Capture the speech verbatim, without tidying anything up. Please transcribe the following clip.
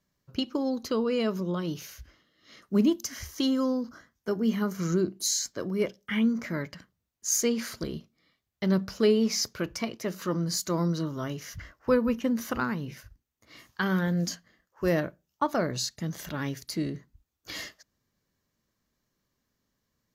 people to a way of life. We need to feel that we have roots, that we're anchored safely in a place protected from the storms of life where we can thrive and where others can thrive too.